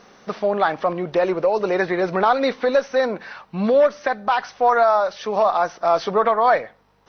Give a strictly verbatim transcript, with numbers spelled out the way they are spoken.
The phone line from New Delhi with all the latest details. Mrinalini, fill us in. More setbacks for uh, Subrata Roy.